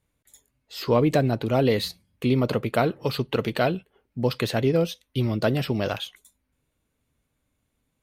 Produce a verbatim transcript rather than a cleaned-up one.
Su hábitat natural es: clima tropical o subtropical, bosques áridos y montañas húmedas.